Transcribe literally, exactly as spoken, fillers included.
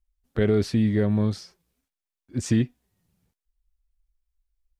Pero sí, digamos, sí,